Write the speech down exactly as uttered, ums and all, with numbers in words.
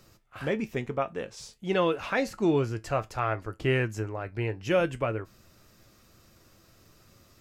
maybe think about this. You know, high school is a tough time for kids and like being judged by their